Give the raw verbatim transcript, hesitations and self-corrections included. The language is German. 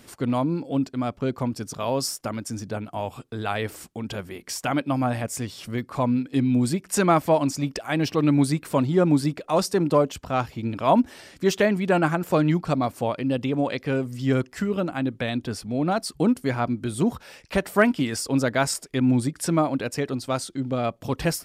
aufgenommen und im April kommt es jetzt raus. Damit sind sie dann auch live unterwegs. Damit nochmal herzlich willkommen im Musikzimmer. Vor uns liegt eine Stunde Musik von hier, Musik aus dem deutschsprachigen Raum. Wir stellen wieder eine Handvoll Newcomer vor in der Demo-Ecke. Wir küren eine Band des Monats und wir haben Besuch. Cat Frankie ist unser Gast im Musikzimmer und erzählt uns was über Protest